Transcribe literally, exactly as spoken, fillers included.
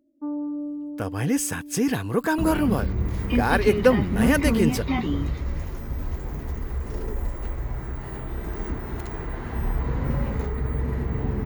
तपाईँले साँच्चै राम्रो काम गर्नुभयो। कार एकदम नयाँ देखिन्छ।